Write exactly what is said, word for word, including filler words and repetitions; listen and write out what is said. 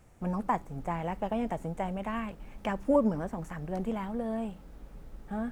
มันต้องตัดสินใจแล้วแกก็ยังตัดสินใจไม่ได้แกพูดเหมือนว่าสองสามเดือนที่แล้วเลยฮะ